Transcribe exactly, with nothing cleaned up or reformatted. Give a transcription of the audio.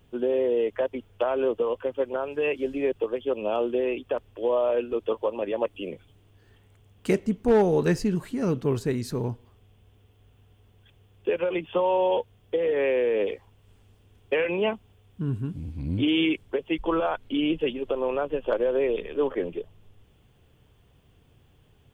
de Capital, el doctor Oscar Fernández, y el director regional de Itapúa, el doctor Juan María Martínez. ¿Qué tipo de cirugía, doctor, se hizo? Se realizó eh, hernia uh-huh. y vesícula, y se hizo también una cesárea de, de urgencia.